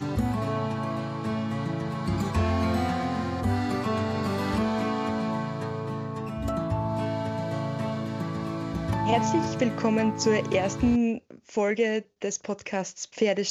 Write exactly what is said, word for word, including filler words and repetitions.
Herzlich willkommen zur ersten Folge des Podcasts Pferde